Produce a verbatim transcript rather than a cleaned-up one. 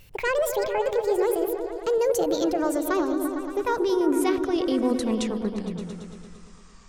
The crowd in the street heard the confused noises, and noted the intervals of silence, without being exactly able to interpret them.